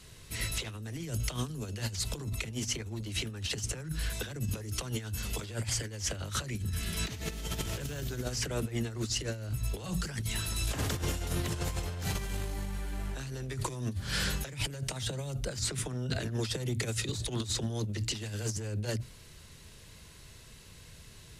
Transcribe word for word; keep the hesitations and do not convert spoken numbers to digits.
في عملية طعن ودهس قرب كنيس يهودي في مانشستر غرب بريطانيا وجرح ثلاثة آخرين. تبادل أسرى بين روسيا وأوكرانيا. أهلا بكم. رحلة عشرات السفن المشاركة في أسطول الصمود باتجاه غزة بات